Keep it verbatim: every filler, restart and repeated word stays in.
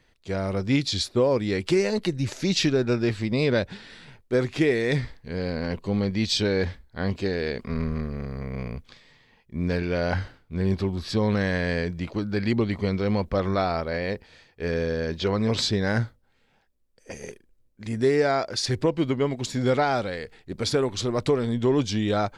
che ha radici, storie, che è anche difficile da definire, perché, eh, come dice anche mh, nel, nell'introduzione di, del libro di cui andremo a parlare, eh, Giovanni Orsina, eh, l'idea, se proprio dobbiamo considerare il pensiero conservatore un'ideologia,